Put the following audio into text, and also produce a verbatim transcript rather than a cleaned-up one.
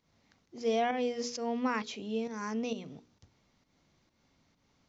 There is so much in a name.